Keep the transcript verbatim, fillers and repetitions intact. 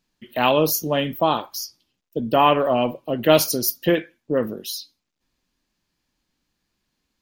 Alice Lane Fox, the daughter of Augustus Pitt Rivers.